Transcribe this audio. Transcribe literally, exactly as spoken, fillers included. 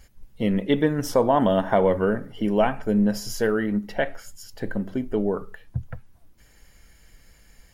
In Ibn Salama, however, he lacked the necessary texts to complete the work.